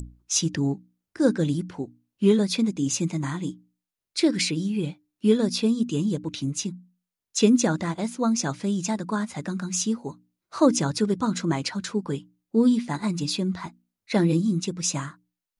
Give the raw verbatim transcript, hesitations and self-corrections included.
吸毒，个个离谱，娱乐圈的底线在哪里？这个十一月，娱乐圈一点也不平静。前脚大 S 汪小菲一家的瓜才刚刚熄火，后脚就被爆出买超出轨，吴亦凡案件宣判，让人应接不暇。